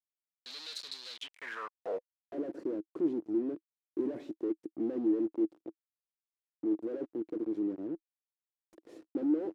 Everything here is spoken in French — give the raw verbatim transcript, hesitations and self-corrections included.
Le maître d'ouvrage du projet est Alatrea Cogedim et l'architecte Manuel Cottron. Donc voilà pour le cadre général. Maintenant,